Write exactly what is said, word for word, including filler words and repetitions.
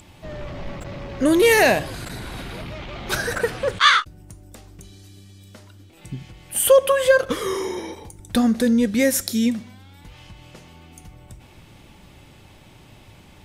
No nie! Co tu ziar... Tamten niebieski...